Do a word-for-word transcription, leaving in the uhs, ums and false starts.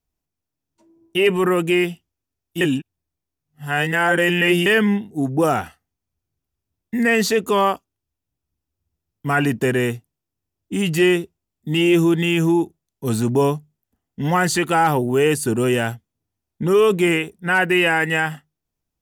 ịbụrụ gị il hanyareleghị m ugbu a. Nne Nshịkọ malitere ije n'ihu n'ihu ozugbo nwa Nshịkọ ahụ wee soro ya. N'oge na-adịghị anya